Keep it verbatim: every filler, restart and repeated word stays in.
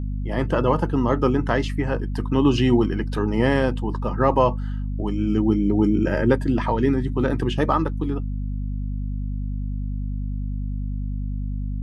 يعني انت ادواتك النهارده اللي انت عايش فيها التكنولوجي والالكترونيات والكهرباء وال... وال... والالات اللي حوالينا دي كلها، انت مش هيبقى عندك كل ده.